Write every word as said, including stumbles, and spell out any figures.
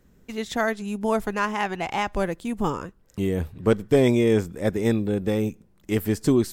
just charging you more for not having the app or the coupon. Yeah, but the thing is, at the end of the day, if it's too